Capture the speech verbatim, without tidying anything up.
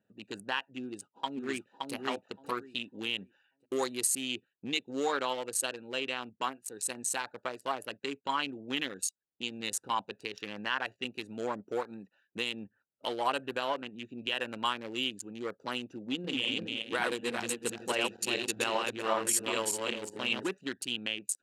because that dude is hungry, hungry to help the Perth Heat win. Or you see Nick Ward all of a sudden lay down bunts or send sacrifice flies. Like, they find winners in this competition, and that, I think, is more important than a lot of development you can get in the minor leagues when you are playing to win the game rather than just to play to develop your own skills and playing with your teammates